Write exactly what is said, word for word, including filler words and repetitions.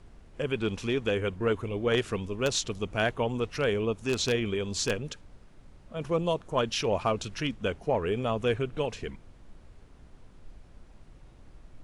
Evidently they had broken away from the rest of the pack on the trail of this alien scent, and were not quite sure how to treat their quarry now they had got him.